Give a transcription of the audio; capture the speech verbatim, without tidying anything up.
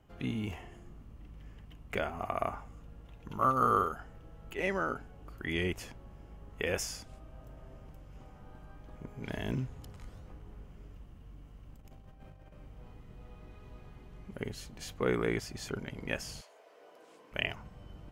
B. Ga. Mer. Gamer. Create. Yes. And then. Legacy display, legacy surname. Yes. Bam.